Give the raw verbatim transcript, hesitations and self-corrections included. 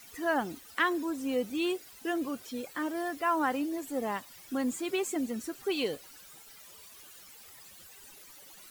थों, आं बुजियो दि रोंग'थि आरो गावारि नोजोरआ मोनसे बेसेनजोंसो फैयो।